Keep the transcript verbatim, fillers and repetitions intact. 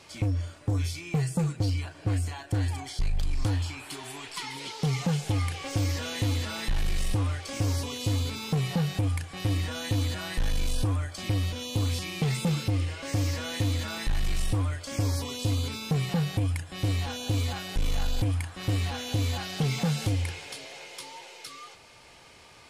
Hoje é seu dia, desce atrás do cheque mate que eu vou te meter aqui. Piranha, piranha de sorte, eu vou te meter aqui. Piranha, piranha de sorte, hoje é seu dia. Piranha, piranha de sorte, eu vou te meter aqui. Pia, pia, pia, pia, pia, pia, pia.